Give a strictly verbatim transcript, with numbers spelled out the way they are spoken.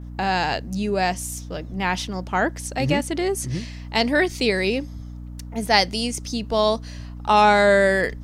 uh, U S like national parks, I mm-hmm. guess it is. Mm-hmm. And her theory is that these people are